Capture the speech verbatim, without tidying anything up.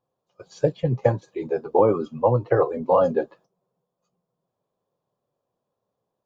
with such intensity that the boy was momentarily blinded.